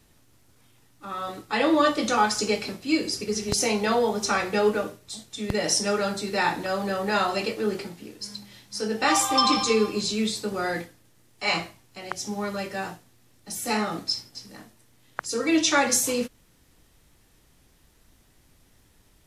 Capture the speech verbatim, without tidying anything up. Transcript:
Um, I don't want the dogs to get confused, because if you're saying no all the time, no, don't do this, no, don't do that, no, no, no, they get really confused. So the best thing to do is use the word eh, and it's more like a, a sound to them. So we're going to try to see if